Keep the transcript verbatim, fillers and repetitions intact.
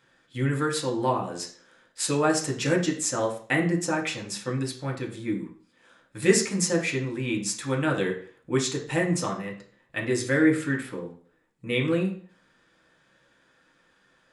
universal laws, so as to judge itself and its actions from this point of view. This conception leads to another which depends on it and is very fruitful, namely,